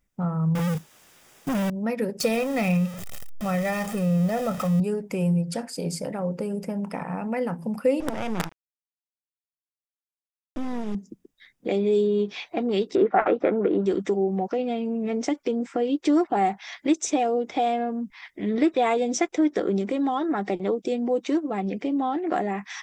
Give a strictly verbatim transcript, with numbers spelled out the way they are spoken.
Ờ, mình ừm, máy rửa chén nè. Ngoài ra thì nếu mà còn dư tiền thì chắc chị sẽ đầu tư thêm cả máy lọc không khí nữa em ạ. Ừm, vậy thì em nghĩ chị phải chuẩn bị dự trù một cái ngân, ngân sách kinh phí trước và list theo theo list ra danh sách thứ tự những cái món mà cần ưu tiên mua trước và những cái món gọi là